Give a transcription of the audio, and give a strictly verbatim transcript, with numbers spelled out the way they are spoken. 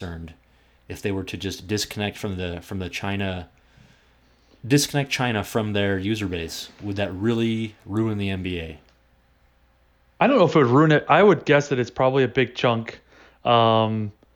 concerned, if they were to just disconnect from the from the China, disconnect China from their user base, would that really ruin the N B A? I don't know if it would ruin it. I would guess that it's probably a big chunk. Um,